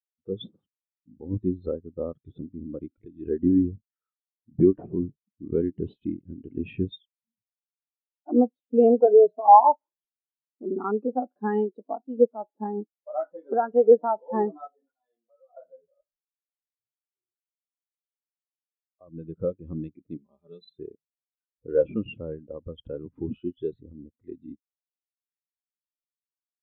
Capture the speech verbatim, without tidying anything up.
दोस्त, बहुत ही जायकेदार किस्म की हमारी कलेजी रेडी हुई है। Beautiful, very tasty and delicious. अब मैं क्लेम कर रही हूँ सॉफ्ट, नान के साथ खाएं, चपाती के साथ खाएं, पराठे के साथ खाएं। आपने देखा कि हमने कितनी महारत से restaurant style, dhaba style, food street जैसी हमने कलेजी